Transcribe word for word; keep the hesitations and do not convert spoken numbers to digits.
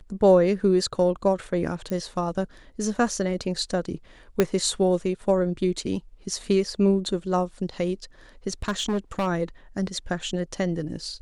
The boy, who is called Godfrey after his father, is a fascinating study, with his swarthy foreign beauty, his fierce moods of love and hate, his passionate pride, and his passionate tenderness.